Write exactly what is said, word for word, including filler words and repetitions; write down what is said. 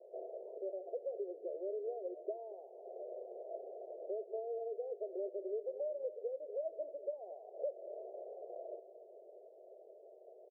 Everybody was winning well. He's gone. First morning of the day, some bloke said to me, good morning, Mister Davis. Welcome to God.